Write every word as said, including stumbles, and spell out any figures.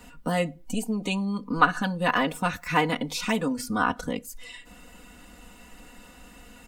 Bei diesen Dingen machen wir einfach keine Entscheidungsmatrix.